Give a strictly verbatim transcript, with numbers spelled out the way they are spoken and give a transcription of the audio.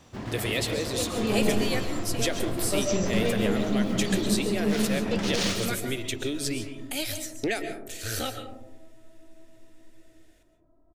de V S geweest. Dus die heeft de jacuzzi. Jacuzzi, nee, Italiaan, maar jacuzzi, ja, heeft hij. Ja, dat was de familie jacuzzi. Echt? Ja. Grappig.